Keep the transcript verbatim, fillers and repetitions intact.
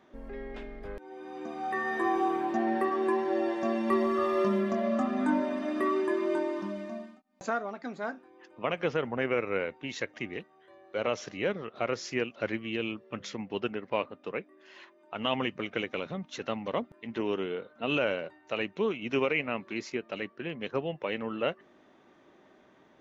Sir வணக்கம் sir. வணக்கம் sir. முனைவர் பி சக்திவேல், பேராசிரியர், அரசியல் அறிவியல் மற்றும் பொது நிர்வாகத்துறை, அண்ணாமலை பல்கலைக்கழகம், சிதம்பரம். இன்று ஒரு நல்ல தலைப்பு, இதுவரை நாம் பேசிய தலைப்பில் மிகவும் பயனுள்ள